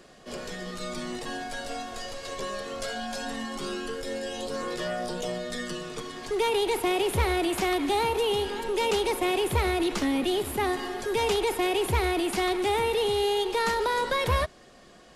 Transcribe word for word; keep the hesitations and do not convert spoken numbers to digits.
గరిగ సరి సారి సా గరి గరిగ సరి సారి పరి సా గరిగ సరి సారి సా గరి